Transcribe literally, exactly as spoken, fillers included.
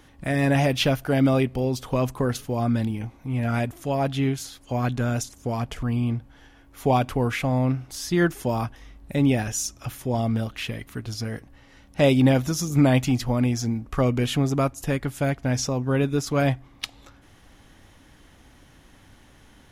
And I had Chef Graham Elliott Bowles' twelve-course foie menu. You know, I had foie juice, foie dust, foie terrine, foie torchon, seared foie, and yes, a foie milkshake for dessert. Hey, you know, if this was the nineteen twenties and Prohibition was about to take effect and I celebrated this way,